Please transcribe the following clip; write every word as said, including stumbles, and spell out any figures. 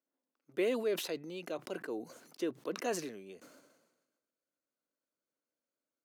बे वेबसाइटनि गाबफोरखौ जोबोद गाज्रि नुयो।